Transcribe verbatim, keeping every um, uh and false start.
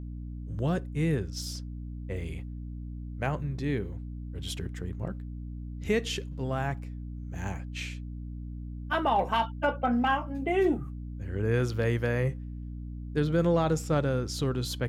What is a Mountain Dew registered trademark pitch black match? I'm all hopped up on Mountain Dew. There it is, Veve. There's been a lot of sort of, sort of speculation